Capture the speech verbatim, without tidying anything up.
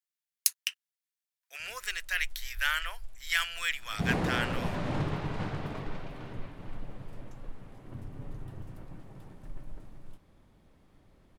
Umuthi ni tariki ithano ya mweri wa gatano.